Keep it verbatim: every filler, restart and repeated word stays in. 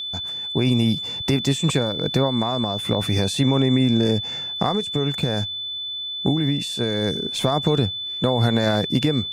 uenig i. Det, det synes jeg, det var meget, meget fluffy her. Simon Emil øh, Ammitzbøll kan muligvis øh, svare på det, når han er igennem.